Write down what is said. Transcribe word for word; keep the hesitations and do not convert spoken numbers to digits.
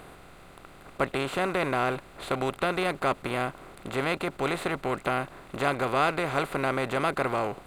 Petition ਦੇ ਨਾਲ ਸਬੂਤਾਂ ਦੀਆਂ ਕਾਪੀਆਂ ਜਿਵੇਂ ਕਿ ਪੁਲਿਸ ਰਿਪੋਰਟਾਂ ਜਾਂ ਗਵਾਹ ਦੇ ਹਲਫ਼ਨਾਮੇ ਜਮ੍ਹਾਂ ਕਰਵਾਓ।